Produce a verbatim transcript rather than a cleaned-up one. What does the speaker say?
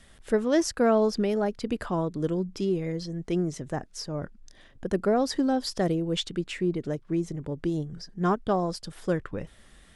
Frivolous girls may like to be called little dears and things of that sort, but the girls who love study wish to be treated like reasonable beings, not dolls to flirt with.